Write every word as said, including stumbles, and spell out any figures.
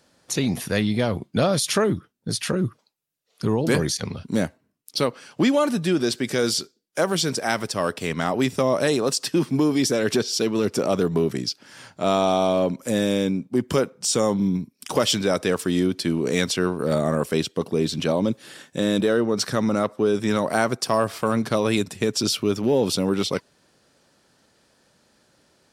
There you go. No, it's true. It's true. They're all yeah. very similar. Yeah. So we wanted to do this because ever since Avatar came out, we thought, hey, let's do movies that are just similar to other movies. Um, and we put some questions out there for you to answer uh, on our Facebook, ladies and gentlemen. And everyone's coming up with, you know, Avatar, Ferngully, and Dances with Wolves. And we're just like,